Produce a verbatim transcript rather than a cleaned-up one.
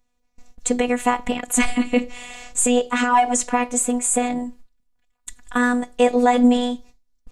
to bigger fat pants. See how I was practicing sin? Um, it led me